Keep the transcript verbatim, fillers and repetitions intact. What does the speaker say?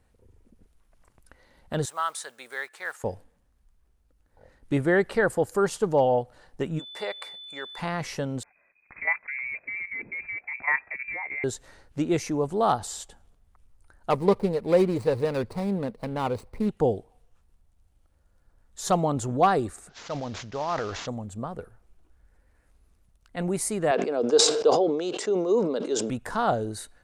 And his mom said, be very careful. Be very careful, first of all, that you pick your passions. Is the issue of lust, of looking at ladies as entertainment and not as people. Someone's wife, someone's daughter, someone's mother. And we see that, you know, this the whole Me Too movement is because